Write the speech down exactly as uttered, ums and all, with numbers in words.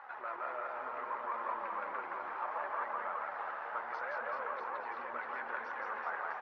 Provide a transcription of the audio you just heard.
Bagi saya adalah untuk menjadi bagian dari